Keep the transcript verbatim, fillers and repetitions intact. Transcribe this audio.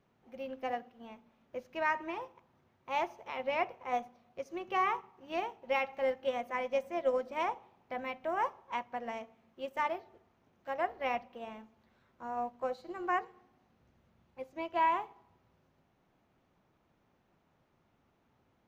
Green colour की हैं। इसके बाद में एस रेड एस, इसमें क्या है, ये रेड कलर के हैं सारे, जैसे रोज है, टमाटो है, एप्पल है, ये सारे कलर रेड के हैं। और क्वेश्चन नंबर इसमें क्या है,